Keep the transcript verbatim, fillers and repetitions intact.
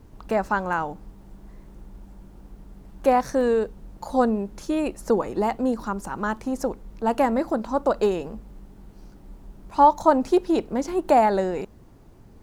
แกฟังเราแกคือคนที่สวยและมีความสามารถที่สุดและแกไม่ควรโทษตัวเองเพราะคนที่ผิดไม่ใช่แกเลย